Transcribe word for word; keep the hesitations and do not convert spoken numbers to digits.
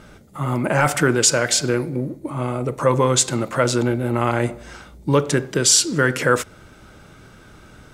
Um, after this accident, uh, the provost and the president and I looked at this very carefully.